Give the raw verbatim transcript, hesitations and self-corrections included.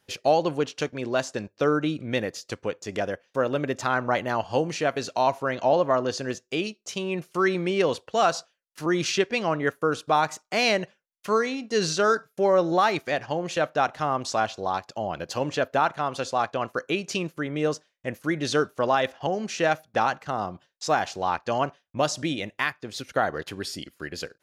all of which took me less than thirty minutes to put together. For a limited time right now, Home Chef is offering all of our listeners eighteen free meals, plus free shipping on your first box and free dessert for life at homechef.com slash locked on. That's homechef.com slash locked on for eighteen free meals and free dessert for life. Homechef.com slash locked on. Must be an active subscriber to receive free dessert.